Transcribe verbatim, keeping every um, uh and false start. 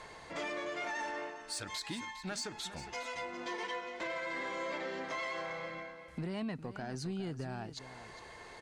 Srpski na srpskom. Vreme pokazuje da